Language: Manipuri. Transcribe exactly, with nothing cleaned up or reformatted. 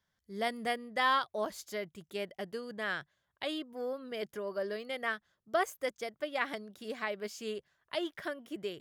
ꯂꯟꯗꯟꯗ ꯑꯣꯏꯁꯇꯔ ꯇꯤꯀꯦꯠ ꯑꯗꯨꯅ ꯑꯩꯕꯨ ꯃꯦꯇ꯭ꯔꯣꯒ ꯂꯣꯏꯅꯅ ꯕꯁꯇ ꯆꯠꯄ ꯌꯥꯍꯟꯈꯤ ꯍꯥꯏꯕꯁꯤ ꯑꯩ ꯈꯪꯈꯤꯗꯦ꯫